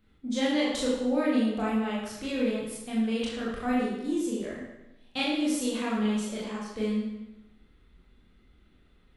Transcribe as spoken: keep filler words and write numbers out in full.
Janet took warning by my experience and made her party easier, and you see how nice it has been.